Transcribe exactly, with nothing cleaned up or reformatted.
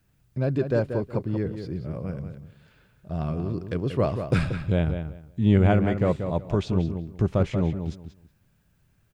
And I did that for a couple of years, you know, and uh, it, was, it was rough. Yeah. You had to make a, a personal, professional